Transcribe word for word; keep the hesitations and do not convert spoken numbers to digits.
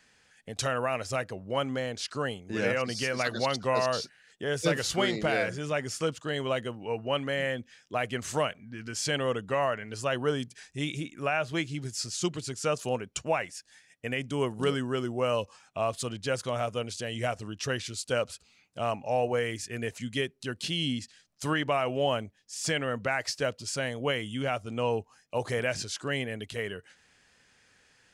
and turn around. It's like a one-man screen where yeah, they only get like, like one a, guard. Yeah, it's like a swing screen, pass. Yeah. It's like a slip screen with like a, a one man like in front, the, the center of the guard, and it's like really. He, he last week he was super successful on it twice, and they do it really really well. Uh, so the Jets gonna have to understand you have to retrace your steps um, always, and if you get your keys three by one, center and back step the same way, you have to know okay that's a screen indicator.